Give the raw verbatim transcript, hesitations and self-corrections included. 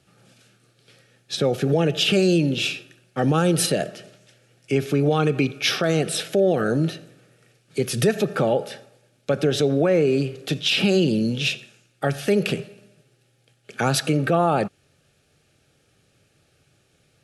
So if we want to change our mindset, if we want to be transformed, it's difficult, but there's a way to change our thinking. Asking God